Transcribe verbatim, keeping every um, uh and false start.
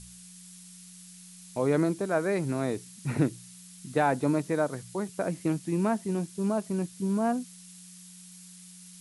Obviamente la D no es. Ya, yo me sé la respuesta. Ay, si no estoy mal, si no estoy mal, si no estoy mal.